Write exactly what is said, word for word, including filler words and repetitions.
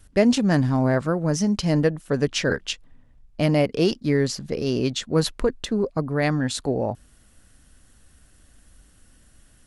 Benjamin, however, was intended for the church, and at eight years of age was put to a grammar school.